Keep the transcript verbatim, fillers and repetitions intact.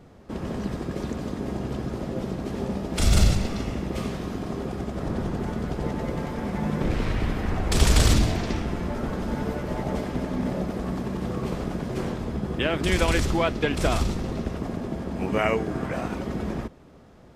Bienvenue dans l'escouade Delta. On va où, là?